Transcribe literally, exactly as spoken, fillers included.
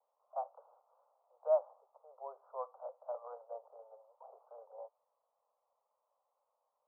X, best keyboard shortcut ever invented in the history of man.